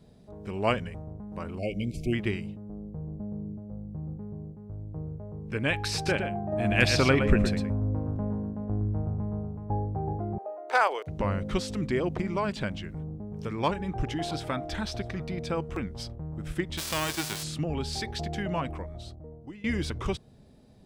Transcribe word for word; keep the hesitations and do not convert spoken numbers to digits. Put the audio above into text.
The Lightning by Lightning three D. The next step in S L A printing. Powered by a custom D L P light engine, the Lightning produces fantastically detailed prints with feature sizes as small as sixty-two microns. We use a custom